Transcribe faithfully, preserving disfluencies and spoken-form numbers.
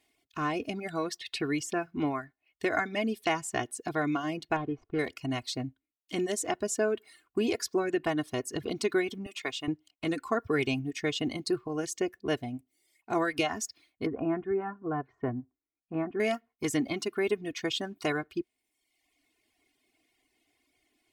I am your host, Teresa Moore. There are many facets of our mind-body-spirit connection. In this episode, we explore the benefits of integrative nutrition and incorporating nutrition into holistic living. Our guest is Andrea Levson. Andrea is an integrative nutrition therapy